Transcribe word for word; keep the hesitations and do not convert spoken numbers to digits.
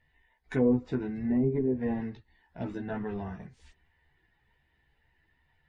goes to the negative end of the number line.